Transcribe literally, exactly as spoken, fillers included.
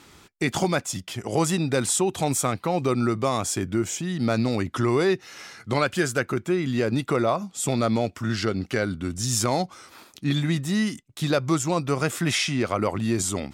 Et traumatique. Rosine Delceau, trente-cinq ans, donne le bain à ses deux filles, Manon et Chloé. Dans la pièce d'à côté, il y a Nicolas, son amant plus jeune qu'elle de dix ans. Il lui dit qu'il a besoin de réfléchir à leur liaison.